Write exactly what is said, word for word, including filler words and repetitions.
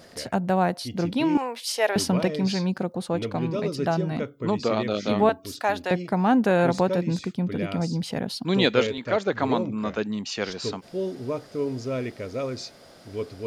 отдавать и другим сервисам, таким же микрокусочкам эти данные. Ну да, да, да. И вот каждая команда работает над каким-то таким одним сервисом. Ну нет, даже не каждая команда над одним сервисом. Пол в актовом зале, казалось, вот-вот